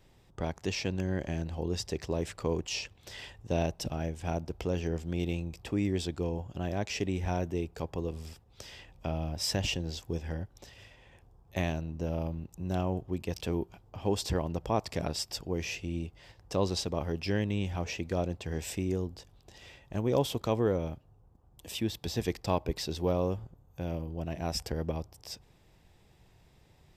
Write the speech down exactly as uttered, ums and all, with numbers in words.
practitioner and holistic life coach that I've had the pleasure of meeting two years ago, and I actually had a couple of uh, sessions with her, and um, now we get to host her on the podcast where she tells us about her journey, how she got into her field, and we also cover a, a few specific topics as well uh, when I asked her about